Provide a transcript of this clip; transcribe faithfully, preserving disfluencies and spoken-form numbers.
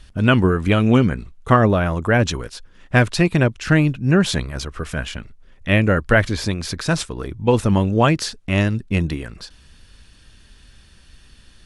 A number of young women, Carlisle graduates, have taken up trained nursing as a profession and are practicing successfully both among whites and Indians.